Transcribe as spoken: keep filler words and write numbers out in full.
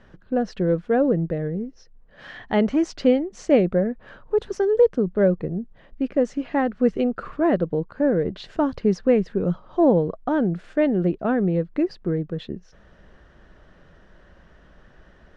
cluster of rowan berries, and his tin sabre, which was a little broken, because he had with incredible courage fought his way through a whole unfriendly army of gooseberry bushes.